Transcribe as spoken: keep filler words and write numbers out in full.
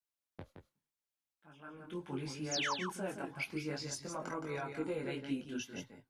Parlamentu, polizia, hezkuntza eta justizia sistema propioak ere eraiki dituzte.